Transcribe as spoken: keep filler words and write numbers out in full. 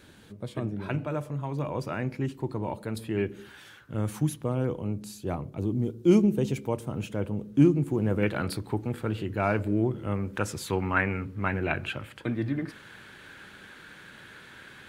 Was schauen Sie denn? Handballer von Hause aus eigentlich, gucke aber auch ganz viel äh, Fußball und ja, also mir irgendwelche Sportveranstaltungen irgendwo in der Welt anzugucken, völlig egal wo, ähm, das ist so mein, meine Leidenschaft. Und Ihr Lieblings...